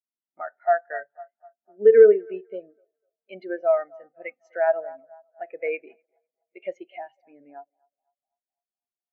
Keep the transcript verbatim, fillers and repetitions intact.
Mark Parker, literally leaping into his arms and putting straddling like a baby because he cast me in the office.